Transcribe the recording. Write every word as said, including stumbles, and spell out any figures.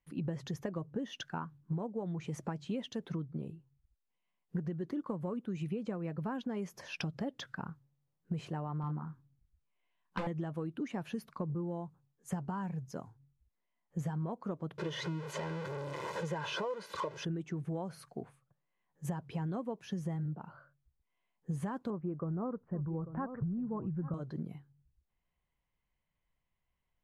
i bez czystego pyszczka mogło mu się spać jeszcze trudniej. Gdyby tylko Wojtuś wiedział, jak ważna jest szczoteczka, myślała mama. Ale dla Wojtusia wszystko było za bardzo. Za mokro pod prysznicem, za szorstko przy myciu włosków, za pianowo przy zębach. Za to w jego norce było tak miło i wygodnie.